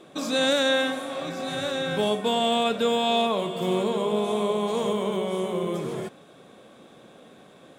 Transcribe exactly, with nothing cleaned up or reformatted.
بابا دعا کن